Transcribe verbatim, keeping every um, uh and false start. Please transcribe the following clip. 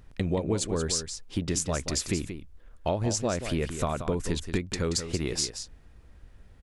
And what was worse, he disliked his feet. All his life he had thought both his big toes hideous.